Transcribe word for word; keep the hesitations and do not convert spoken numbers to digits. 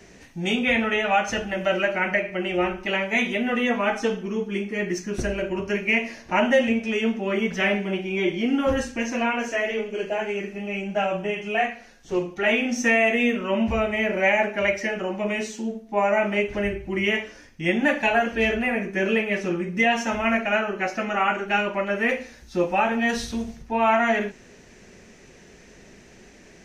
நீங்க என்னுடைய வாட்ஸ்அப் நம்பர்ல கான்டாக்ட் பண்ணி வாங்கிக்கலாங்க. என்னுடைய வாட்ஸ்அப் குரூப் லிங்க் டிஸ்கிரிப்ஷன்ல கொடுத்திருக்கேன், அந்த லிங்க்லயும் போய் ஜாயின் பண்ணிக்கங்க. இன்னொரு ஸ்பெஷலான சாரி உங்களுக்காக இருக்குங்க இந்த அப்டேட்ல. சோ பிளைன் சாரி ரொம்பவே ரேர் கலெக்ஷன், ரொம்பவே சூப்பரா மேக் பண்ணிருக்கக்கூடிய, என்ன கலர் பேருன்னு எனக்கு தெரியலங்க. சோ வித்தியாசமான கலர் ஒரு கஸ்டமர் ஆர்டருக்காக பண்ணது. சோ பாருங்க சூப்பரா இருக்கு.